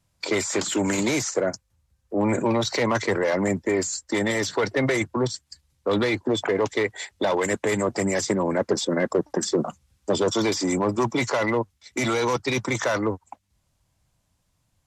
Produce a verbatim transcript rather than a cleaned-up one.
que se suministra un, un esquema que realmente es, tiene, es fuerte en vehículos, los vehículos, pero que la U N P no tenía sino una persona de protección. Nosotros decidimos duplicarlo y luego triplicarlo